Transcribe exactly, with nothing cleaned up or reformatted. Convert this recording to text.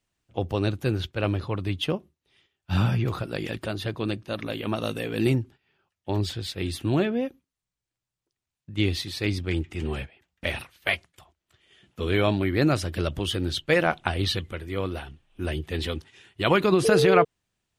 o ponerte en espera, mejor dicho. Ay, ojalá y alcance a conectar la llamada de Evelyn. once sesenta y nueve, dieciséis veintinueve. Perfecto. Todo iba muy bien hasta que la puse en espera. Ahí se perdió la, la intención. Ya voy con usted, señora.